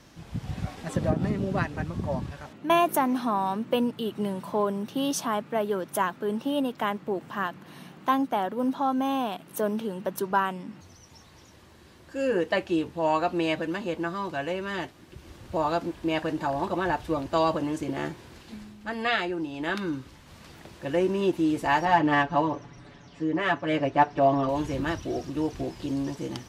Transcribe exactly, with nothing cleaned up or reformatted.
อัสดรในหมู่บ้านบ้านมะกอกนะครับแม่จันหอมเป็นอีกหนึ่งคนที่ใช้ประโยชน์จากพื้นที่ในการปลูกผักตั้งแต่รุ่นพ่อแม่จนถึงปัจจุบันคือตะกี้พอกับแม่เพิ่นมาเฮ็ดเนาะเฮาก็เลยมาพอกับแม่เพิ่นเฒ่าเฮาก็มารับช่วงต่อเพิ่นจังซี่นะมันหน้าอยู่นี่นำก็เลยมีที่สาธารณะเขาซื้อหน้าไปก็จับจองเอาจังซี่มาปลูกอยู่ปลูกกินจังซี่นะ